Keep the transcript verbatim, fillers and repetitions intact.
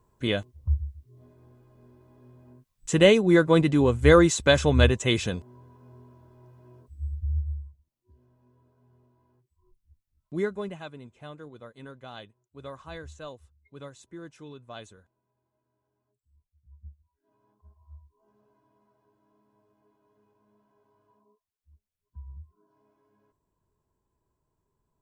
Pia. Today we are going to do a very special meditation. We are going to have an encounter with our inner guide, with our higher self, with our spiritual advisor.